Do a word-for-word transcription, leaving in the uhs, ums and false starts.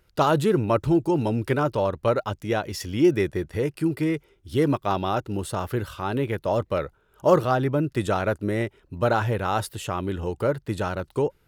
تاجر مٹھوں کو ممکنہ طور پر عطیہ اس لیے دیتے تھے کیونکہ یہ مقامات مسافر خانے کے طور پر اور غالباً تجارت میں براہ راست شامل ہو کر تجارت کو